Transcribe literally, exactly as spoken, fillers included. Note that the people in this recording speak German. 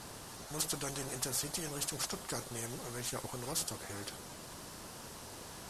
Musste dann den Intercity in Richtung Stuttgart nehmen, welcher auch in Rostock hält.